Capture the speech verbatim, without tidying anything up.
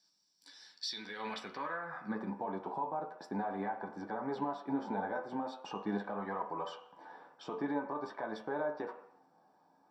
Συνδεόμαστε τώρα με την πόλη του Χόμπαρτ. Στην άλλη άκρη της γραμμής μας είναι ο συνεργάτης μας Σωτήρης Καλογερόπουλος. Σωτήρη, πρώτης καλησπέρα και